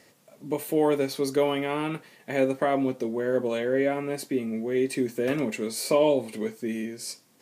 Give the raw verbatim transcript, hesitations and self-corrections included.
before this was going on, I had the problem with the wearable area on this being way too thin, which was solved with these.